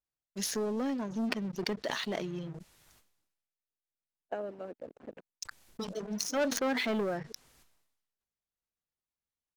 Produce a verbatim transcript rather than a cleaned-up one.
بس والله العظيم كانت بجد أحلى أيام. آه والله كانت حلوة. كنا بنتصور صور حلوة.